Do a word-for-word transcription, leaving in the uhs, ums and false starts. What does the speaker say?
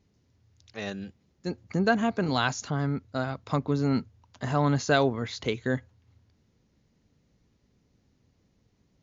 And didn't, didn't that happen last time uh, Punk was in Hell in a Cell versus Taker?